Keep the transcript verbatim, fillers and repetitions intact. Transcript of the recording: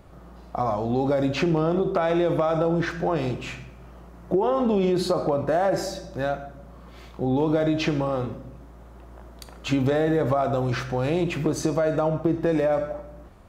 Ah lá, o logaritmando está elevado a um expoente. Quando isso acontece, né, o logaritmando estiver elevado a um expoente, você vai dar um peteleco.